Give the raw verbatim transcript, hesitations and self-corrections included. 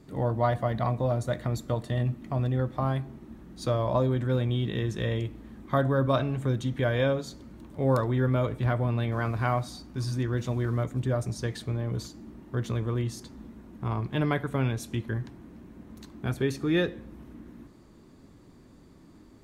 or Wi-Fi dongle, as that comes built in on the newer Pi. So all you would really need is a hardware button for the G P I Os, or a Wii remote if you have one laying around the house. This is the original Wii remote from two thousand six when it was originally released, um, and a microphone and a speaker. That's basically it.